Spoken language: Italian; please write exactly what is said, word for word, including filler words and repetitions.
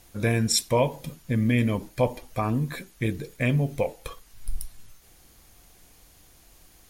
Dance pop e meno pop punk ed emo pop.